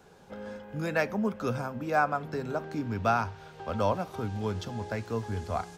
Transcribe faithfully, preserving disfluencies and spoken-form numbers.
Người này có một cửa hàng bia mang tên Lucky mười ba và đó là khởi nguồn cho một tay cơ huyền thoại.